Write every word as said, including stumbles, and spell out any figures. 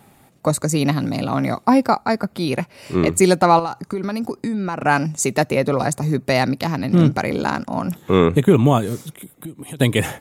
koska siinähän meillä on jo aika, aika kiire. Mm. Että sillä tavalla kyllä mä niinku ymmärrän sitä tietynlaista hypeä, mikä hänen mm. ympärillään on. Mm. Ja kyllä mua jotenkin